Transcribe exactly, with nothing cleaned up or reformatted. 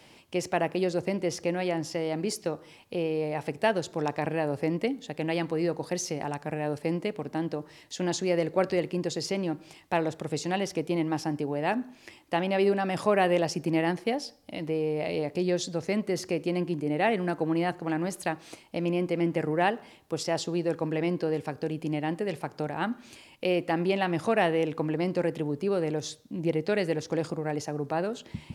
que es para aquellos docentes que no hayan, se hayan visto eh, afectados por la carrera docente, o sea, que no hayan podido acogerse a la carrera docente. Por tanto, es una subida del cuarto y del quinto sexenio para los profesionales que tienen más antigüedad. También ha habido una mejora de las itinerancias, eh, de eh, aquellos docentes que tienen que itinerar en una comunidad como la nuestra, eminentemente rural, pues se ha subido el complemento del factor itinerante, del factor A. Eh, también la mejora del complemento retributivo de los directores de los colegios rurales agrupados.